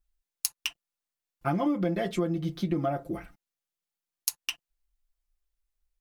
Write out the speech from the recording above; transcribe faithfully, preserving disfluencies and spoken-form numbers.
Ang'o ma bende achwa nigi kido marakwar?